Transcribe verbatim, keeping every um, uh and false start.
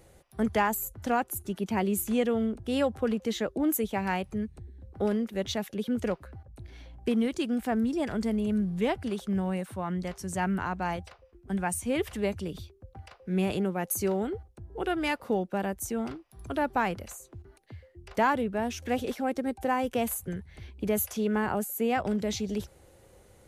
Und das trotz Digitalisierung, geopolitischer Unsicherheiten und wirtschaftlichem Druck. Benötigen Familienunternehmen wirklich neue Formen der Zusammenarbeit? Und was hilft wirklich? Mehr Innovation oder mehr Kooperation oder beides? Darüber spreche ich heute mit drei Gästen, die das Thema aus sehr unterschiedlichen